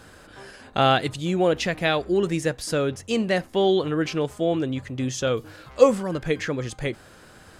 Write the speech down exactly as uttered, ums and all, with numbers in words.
Uh, if you want to check out all of these episodes in their full and original form, then you can do so over on the Patreon, which is Patreon.